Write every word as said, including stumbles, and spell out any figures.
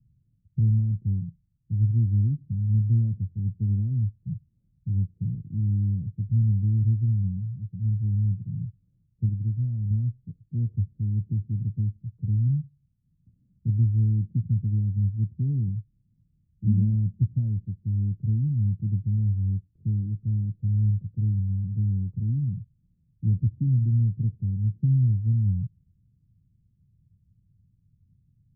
приймати важливі рішення, не боятися відповідальності за це, і щоб ми не були розумними, а щоб ми були мудрими. Це відрізняє нас поки що від тих європейських країн. Я дуже тісно пов'язаний з Литвою, і я пишаюся цією країною, ту допомогу, яка ця маленька країна дає Україні. Я постійно думаю про те, ну чому вони